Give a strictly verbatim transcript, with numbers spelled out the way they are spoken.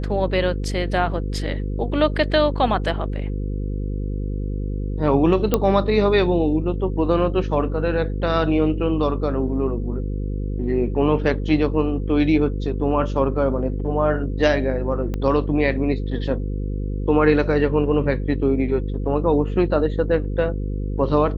ধোঁয়া বেরোচ্ছে যা হচ্ছে, ওগুলোকে তো কমাতে হবে। হ্যাঁ, ওগুলোকে তো কমাতেই হবে, এবং ওগুলো তো প্রধানত সরকারের একটা নিয়ন্ত্রণ দরকার ওগুলোর উপরে। যে কোনো ফ্যাক্টরি যখন তৈরি হচ্ছে, তোমার সরকার মানে তোমার জায়গায়, ধরো ধরো তুমি অ্যাডমিনিস্ট্রেশন, তোমার এলাকায় যখন কোনো ফ্যাক্টরি তৈরি হচ্ছে, তোমাকে অবশ্যই তাদের সাথে একটা কথাবার্তা